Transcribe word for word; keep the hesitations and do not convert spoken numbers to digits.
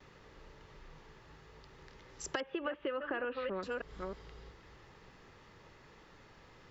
Спасибо, всего хорошего.